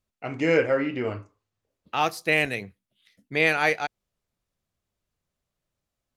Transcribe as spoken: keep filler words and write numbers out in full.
I'm good. How are you doing? Outstanding. Man, I I